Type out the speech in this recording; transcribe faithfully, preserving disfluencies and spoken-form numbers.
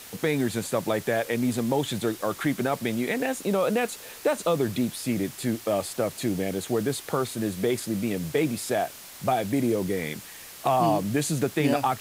fingers and stuff like that, and these emotions are, are creeping up in you, and that's you know and that's that's other deep-seated to uh, stuff too, man. It's where this person is basically being babysat by a video game. Um, mm. This is the thing yeah. that